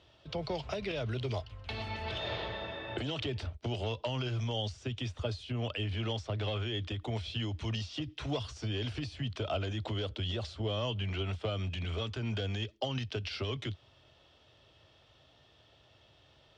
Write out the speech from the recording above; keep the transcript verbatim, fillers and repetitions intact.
C'est encore agréable demain. Une enquête pour enlèvement, séquestration et violence aggravée a été confiée aux policiers Touarçais. Elle fait suite à la découverte hier soir d'une jeune femme d'une vingtaine d'années en état de choc.